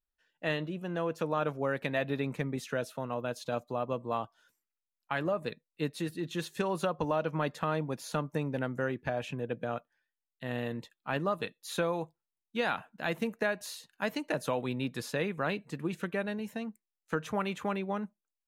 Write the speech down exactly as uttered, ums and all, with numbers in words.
And even though it's a lot of work and editing can be stressful and all that stuff, blah, blah, blah, I love it. It just, it just fills up a lot of my time with something that I'm very passionate about, and I love it. So yeah, I think that's, I think that's all we need to say, right? Did we forget anything for twenty twenty-one?